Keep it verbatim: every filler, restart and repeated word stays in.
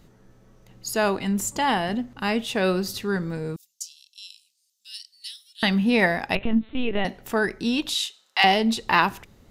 So instead, I chose to remove D E. But now that I'm here, I can see that for each edge after